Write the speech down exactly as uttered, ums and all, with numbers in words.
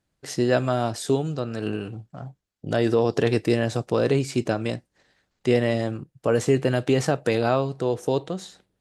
Se llama Zoom, donde el- ah, no hay dos o tres que tienen esos poderes y sí también tienen, por decirte, en la pieza pegado todo fotos